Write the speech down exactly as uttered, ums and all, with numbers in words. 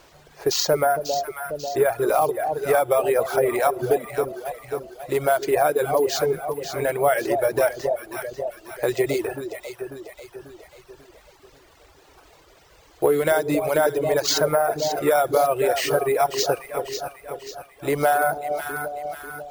في السماء يا أهل الأرض يا باغي الخير أقبل لما في هذا الموسم من أنواع العبادات الجليلة. وينادي مناد من السماء يا باغي الشر أقصر لما